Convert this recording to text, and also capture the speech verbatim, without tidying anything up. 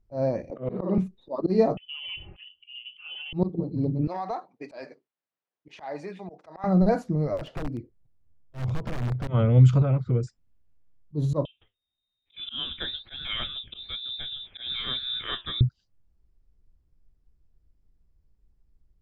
آه، في آه. قانون في السعوديه مدمن اللي من النوع ده بيتعدم. مش عايزين في مجتمعنا ناس من الاشكال دي. هو خطر على المجتمع، يعني هو مش خطر على نفسه بس. بالظبط.